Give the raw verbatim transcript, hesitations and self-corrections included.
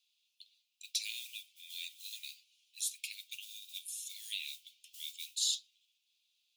The town of Moyallana is the capital of Faryab province.